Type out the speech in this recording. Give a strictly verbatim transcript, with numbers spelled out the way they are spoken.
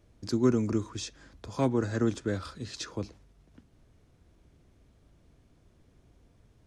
Зүгээр өнгөрөх биш, тухай бүр хариулж байх их чухал.